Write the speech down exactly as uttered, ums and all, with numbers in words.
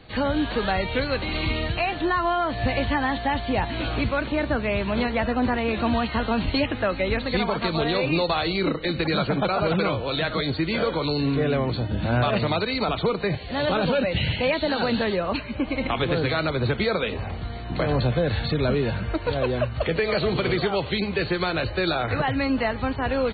Come to my truth. Es la voz, es Anastasia. Y por cierto, que Muñoz, ya te contaré cómo está el concierto, que yo sé que sí, no porque Muñoz ir. no va a ir, él tenía las entradas, pero le ha coincidido con un... ¿Qué le vamos a hacer? Vamos a Madrid, mala suerte. No, no mala suerte. Que ya te lo cuento yo. A veces se gana, a veces se pierde. ¿Qué vamos a hacer? Así es la vida. Ya, ya. Que tengas un felicísimo fin de semana, Estela. Igualmente, Alfonso Arús.